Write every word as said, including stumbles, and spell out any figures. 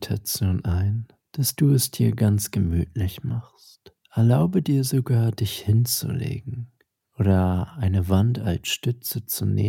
Meditation ein, dass du es dir ganz gemütlich machst. Erlaube dir sogar, dich hinzulegen oder eine Wand als Stütze zu nehmen.